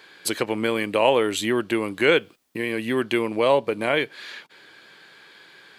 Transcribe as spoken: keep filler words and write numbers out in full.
It's a couple million dollars. You were doing good. You know, you were doing well, but now you,